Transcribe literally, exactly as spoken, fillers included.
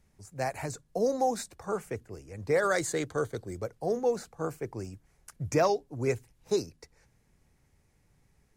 that has almost perfectly, and dare I say perfectly, but almost perfectly dealt with hate.